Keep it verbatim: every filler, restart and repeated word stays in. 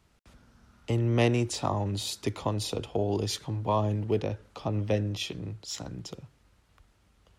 In many towns, the concert hall is combined with a convention center.